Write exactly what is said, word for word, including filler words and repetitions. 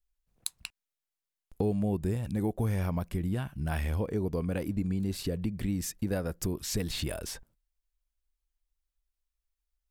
Ũmũthĩ nĩ gũkũheha makĩria na heho ĩgũthomera ithimi-inĩ cia degrees ithathatũ Celsius.